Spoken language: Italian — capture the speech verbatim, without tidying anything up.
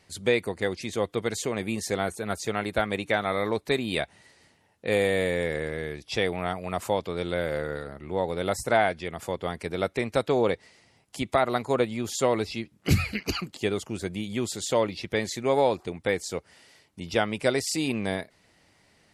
Uzbeko, che ha ucciso otto persone, vinse la nazionalità americana alla lotteria. Eh, c'è una, una foto del luogo della strage, una foto anche dell'attentatore. Chi parla ancora di Ius Soli ci, chiedo scusa, di Ius Soli ci pensi due volte, un pezzo di Gian Michalessin.